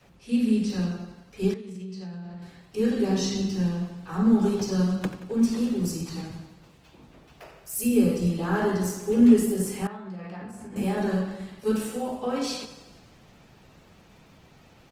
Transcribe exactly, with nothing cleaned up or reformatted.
Hiviter, Perisiter, Girgashiter, Amoriter und Jebusiter. Siehe, die Lade des Bundes des Herrn der ganzen Erde wird vor euch